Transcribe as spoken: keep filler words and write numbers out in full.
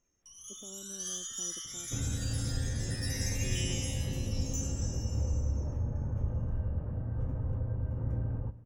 It's all a normal part of the process.